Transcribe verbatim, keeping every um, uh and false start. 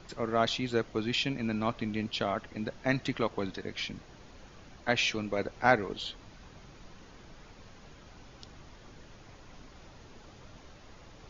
or rashis are positioned in the North Indian chart in the anti-clockwise direction, as shown by the arrows.